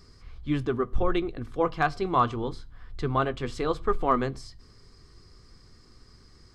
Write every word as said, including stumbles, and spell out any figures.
Use the reporting and forecasting modules to monitor sales performance